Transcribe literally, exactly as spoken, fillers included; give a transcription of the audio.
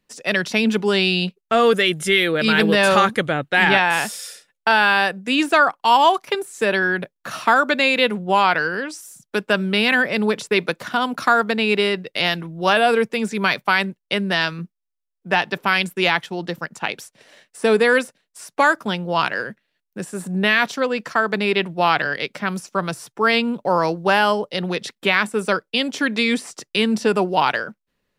interchangeably. Oh, they do, and I will though, talk about that. Yeah. Uh, these are all considered carbonated waters, but the manner in which they become carbonated and what other things you might find in them, that defines the actual different types. So there's sparkling water. This is naturally carbonated water. It comes from a spring or a well in which gases are introduced into the water.